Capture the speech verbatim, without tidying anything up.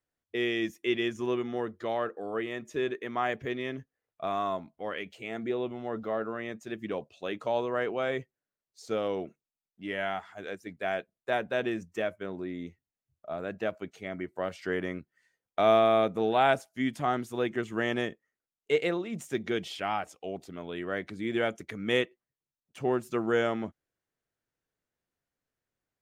is it is a little bit more guard oriented, in my opinion. Um, or it can be a little bit more guard oriented if you don't play call the right way. So yeah, I, I think that that that is definitely uh, that definitely can be frustrating. Uh, the last few times the Lakers ran it, it, it leads to good shots ultimately, right? Because you either have to commit towards the rim